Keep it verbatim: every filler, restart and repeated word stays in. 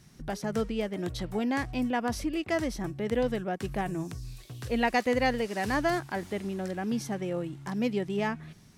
el pasado día de Nochebuena en la Basílica de San Pedro del Vaticano. En la Catedral de Granada, al término de la misa de hoy a mediodía,